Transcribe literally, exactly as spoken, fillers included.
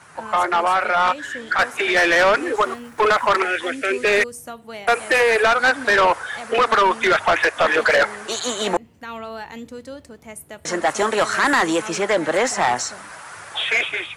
Navarra, Castilla y León. Y bueno, unas jornadas bastante, bastante largas, pero muy productivas para el sector, yo creo. Y, y, y... presentación riojana, diecisiete empresas. Sí, sí,